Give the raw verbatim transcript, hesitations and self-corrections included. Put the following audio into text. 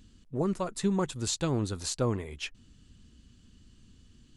One thought too much of the stones of the Stone Age.